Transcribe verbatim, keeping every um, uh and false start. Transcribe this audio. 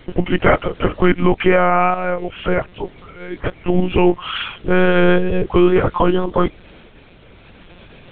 complicata per quello che ha offerto eh, Gattuso, eh, quello di raccogliere poi